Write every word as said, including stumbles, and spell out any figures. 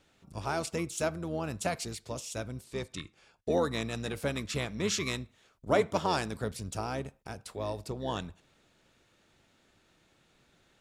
Ohio State seven to one and Texas plus seven fifty. Oregon and the defending champ Michigan right behind the Crimson Tide at twelve to one.